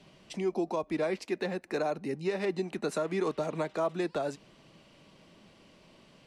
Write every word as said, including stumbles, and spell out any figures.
रोशनियों को कॉपीराइट्स के तहत करार दे दिया है, जिनकी तस्वीर उतारना काबिल ताज़